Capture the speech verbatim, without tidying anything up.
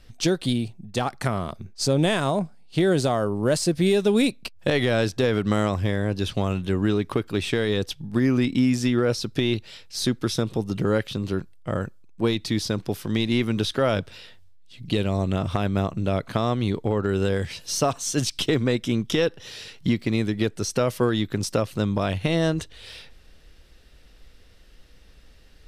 jerky dot com. So now, here is our recipe of the week. Hey guys, David Merrill here. I just wanted to really quickly share you. It's really easy recipe, super simple. The directions are, are way too simple for me to even describe. You get on uh, high mountain dot com, you order their sausage making kit. You can either get the stuffer or you can stuff them by hand.